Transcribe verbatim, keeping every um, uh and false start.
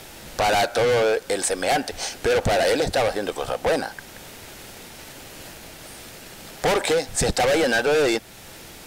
para todo el semejante, pero para él estaba haciendo cosas buenas, porque se estaba llenando de dinero.